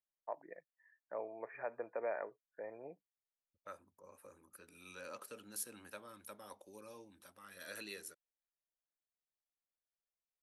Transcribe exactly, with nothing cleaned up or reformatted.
صعب يعني، او مفيش حد متابع قوي، فاهمني؟ فاهمك اه فاهمك ال- اكتر الناس اللي متابعه متابعه كوره ومتابعه يا اهلي يا زمالك.